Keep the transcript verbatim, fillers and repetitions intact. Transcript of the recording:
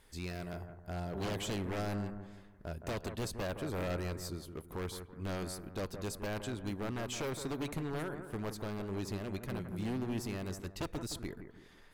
Louisiana. Uh, we actually run uh, Delta Dispatches. Our audience, is, of course, knows Delta Dispatches. We run that show so that we can learn from what's going on in Louisiana. We kind of view Louisiana as the tip of the spear.